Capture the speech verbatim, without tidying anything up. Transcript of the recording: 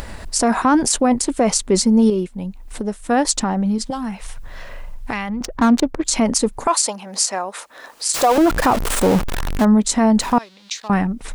So Hans went to vespers in the evening for the first time in his life, and, under pretence of crossing himself, stole a cupful and returned home in triumph.